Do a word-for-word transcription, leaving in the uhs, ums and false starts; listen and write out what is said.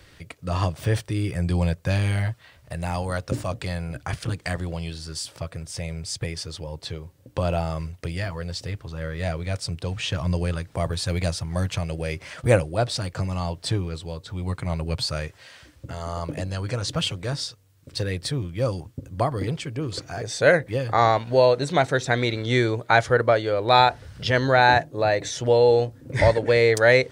like, the Hub fifty and doing it there. And now we're at the fucking, I feel like everyone uses this fucking same space as well, too. But, um, but yeah, we're in the Staples area. Yeah, we got some dope shit on the way, like Barbara said. We got some merch on the way. We got a website coming out, too, as well, too. We're working on the website. Um, and then we got a special guest today, too. Yo, Barbara, introduce. I, yes, sir. Yeah. Um, well, this is my first time meeting you. I've heard about you a lot. Gym Rat, like Swole, all the way, right?